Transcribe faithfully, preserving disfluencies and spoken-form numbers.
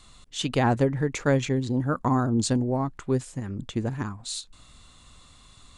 She gathered her treasures in her arms and walked with them to the house.